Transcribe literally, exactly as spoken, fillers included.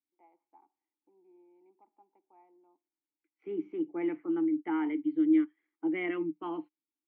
testa, quindi l'importante è quello. Sì, sì, quello è fondamentale, bisogna avere un posto